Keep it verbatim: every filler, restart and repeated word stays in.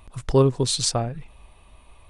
of political society.